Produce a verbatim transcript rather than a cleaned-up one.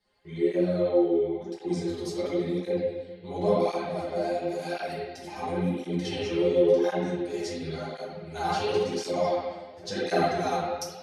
وإذا تذكر جميل كان الموضوع بقى بقى بقى تتحول لإنتشار شوية وتحدد بحيث إن إنها عشان الصراحة تشجع تلعب.